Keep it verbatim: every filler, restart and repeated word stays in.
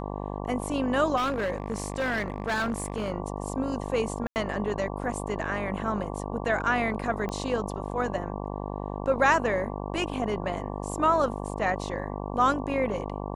and seemed no longer the stern, brown-skinned, smooth-faced men under their crested iron helmets with their iron-covered shields before them, but rather big-headed men, small of stature, long-bearded,